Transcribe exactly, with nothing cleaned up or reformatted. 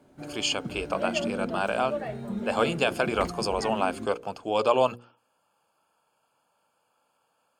frissebb két adást éred már el, de ha ingyen feliratkozol az onlifekör pont hu oldalon,